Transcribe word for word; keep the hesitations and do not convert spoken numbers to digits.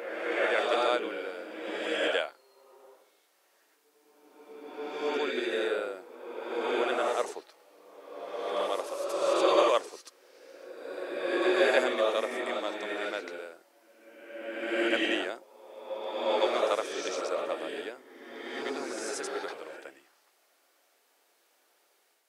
اعتقال البدع. قول لي قول أنا أرفض، أنا ما رفضت، أنا أرفض. لا من طرف إما التنظيمات الأمنية أو من طرف الأجهزة القضائية بدون أساس بالوحدة الوطنية.